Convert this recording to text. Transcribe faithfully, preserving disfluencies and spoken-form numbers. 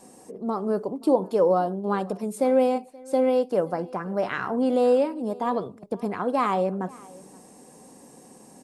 Mọi người cũng chuộng kiểu ờ, ngoài chụp hình series series kiểu váy trắng với áo ghi lê á, người ta vẫn chụp hình áo dài mặc